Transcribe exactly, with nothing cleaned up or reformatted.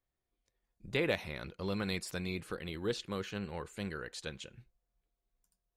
Data Hand eliminates the need for any wrist motion or finger extension.